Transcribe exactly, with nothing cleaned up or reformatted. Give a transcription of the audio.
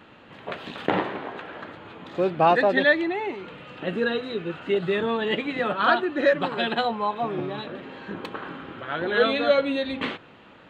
कुछ भाषा चलेगी नहीं, ऐसी रहेगी, देर में हो जाएगी जब आज देर में भागने का मौका मिल जाए, भागने का अभी जल्दी